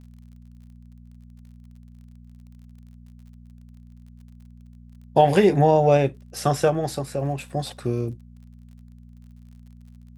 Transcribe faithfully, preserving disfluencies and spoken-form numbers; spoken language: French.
En vrai, moi, ouais, sincèrement, sincèrement, je pense que